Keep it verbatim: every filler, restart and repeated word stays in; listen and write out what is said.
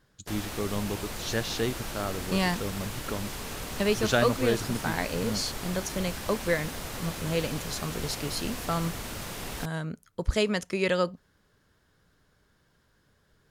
het risico dan dat het zes, zeven graden wordt ja. of zo, maar die kant. En weet je wat ook weer het gevaar is? Ja. En dat vind ik ook weer een, nog een hele interessante discussie. Van, um, op een gegeven moment kun je er ook